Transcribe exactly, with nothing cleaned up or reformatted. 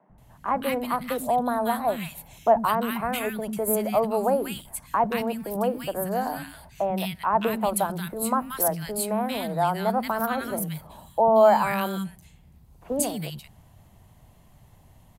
I've been an athlete all my life, but I'm apparently considered overweight. I've been lifting weights, da, da, da, and I've been told that I'm too muscular, too manly, that I'll never find a husband. Or, um, teenager.